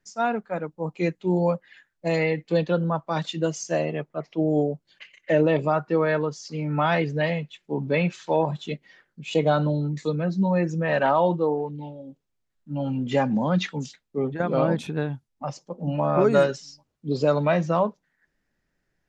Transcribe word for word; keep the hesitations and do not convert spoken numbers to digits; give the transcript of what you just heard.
necessário, cara, porque tu, é, tu entra numa partida séria pra tu elevar teu elo assim mais, né? Tipo, bem forte, chegar num, pelo menos num esmeralda ou num, num diamante, como, Diamante, né? as- uma Pois, das dos elos mais altos.